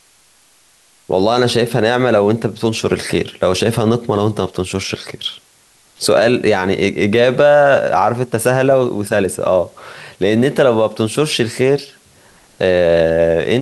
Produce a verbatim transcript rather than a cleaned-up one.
والله انا شايفها نعمة لو انت بتنشر الخير، لو شايفها نقمة لو انت ما بتنشرش الخير. سؤال يعني إج- اجابة، عارف انت، سهلة و- وسلسة اه. لان انت لو ما بتنشرش الخير، آه